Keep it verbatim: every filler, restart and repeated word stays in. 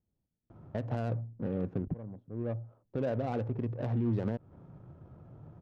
ساعتها آه، في الكره المصريه طلع بقى على فكره اهلي وزمالك